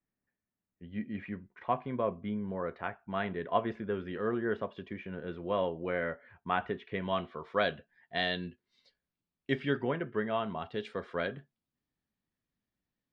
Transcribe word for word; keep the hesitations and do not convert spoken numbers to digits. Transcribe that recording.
You, if you're talking about being more attack minded, obviously there was the earlier substitution as well where Matic came on for Fred. And if you're going to bring on Matic for Fred,